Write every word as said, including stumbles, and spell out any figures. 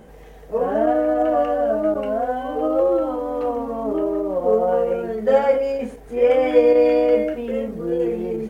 Ой, да ли степи были